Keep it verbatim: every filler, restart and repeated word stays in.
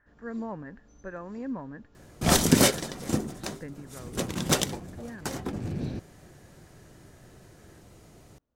For a moment, but only a moment, Bendy rose to the piano.